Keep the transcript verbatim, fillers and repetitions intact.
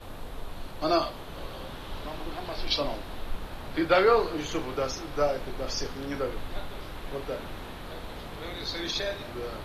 Ana Mahmud'un hammasi ishdan oldi. Ты довел Юсупу до, до, до всех, не довел? Вот так. Совещание? Да.